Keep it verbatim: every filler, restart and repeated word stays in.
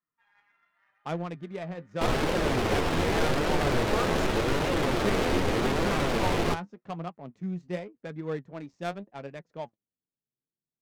I want to give you a heads up. Classic coming up on Tuesday, February twenty-seventh, out at X Golf